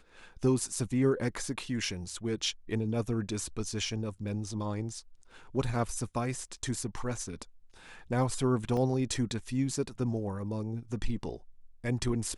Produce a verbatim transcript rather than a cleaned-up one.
those severe executions which, in another disposition of men's minds, would have sufficed to suppress it, now served only to diffuse it the more among the people, and to inspire